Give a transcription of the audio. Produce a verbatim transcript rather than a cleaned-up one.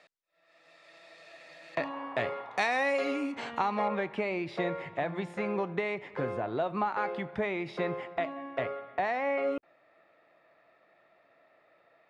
Hey, hey, I'm on vacation every single day, cause I love my occupation. Hey, hey, hey.